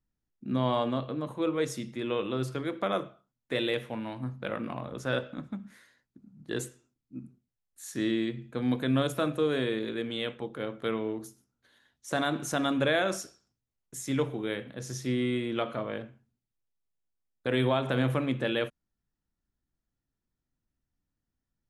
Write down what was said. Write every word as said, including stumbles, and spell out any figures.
No, no, no jugué el Vice City, lo, lo descargué para teléfono, pero no, o sea, ya es, sí, como que no es tanto de, de mi época, pero San, An- San Andreas sí lo jugué, ese sí lo acabé, pero igual también fue en mi teléfono.